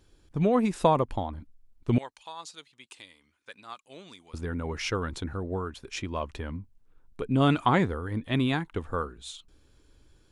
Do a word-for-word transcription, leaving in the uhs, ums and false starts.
The more he thought upon it, the more positive he became that not only was there no assurance in her words that she loved him, but none either in any act of hers.